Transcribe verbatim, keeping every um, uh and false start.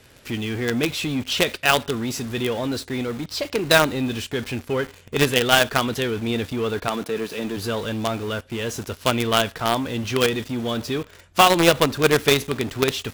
If you're new here, make sure you check out the recent video on the screen or be checking down in the description for it. It is a live commentary with me and a few other commentators, Andrew Zell and Mongol F P S. It's a funny live com. Enjoy it if you want to. Follow me up on Twitter, Facebook, and Twitch to